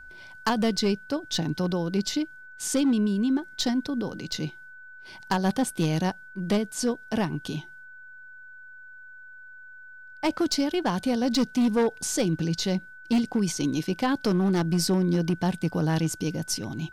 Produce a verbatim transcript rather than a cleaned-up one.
adagetto centododici, semiminima centododici. Alla tastiera Dezzo Ranchi. Eccoci arrivati all'aggettivo semplice, il cui significato non ha bisogno di particolari spiegazioni.